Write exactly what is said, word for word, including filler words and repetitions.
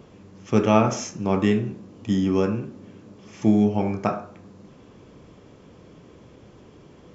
Firdaus Nordin Lee Wen Foo Hong Tatt